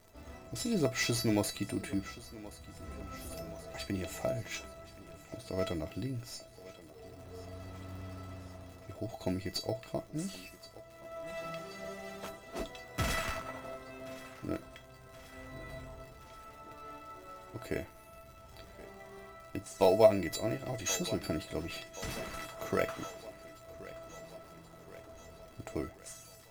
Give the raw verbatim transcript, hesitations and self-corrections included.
Was ist dieser beschissene Moskito-Typ? Ich bin hier falsch. Ich muss da weiter nach links. Hier hoch komme ich jetzt auch gerade nicht. Ne. Okay. Mit Bauwagen geht's auch nicht. Ah, die Schüssel kann ich, glaube ich, cracken. Toll.